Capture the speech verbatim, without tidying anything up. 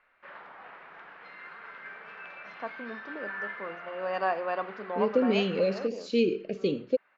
Ficar com muito medo depois, né? Eu era, eu era muito Eu nova na também, época, eu acho meu que eu Deus. assisti, assim,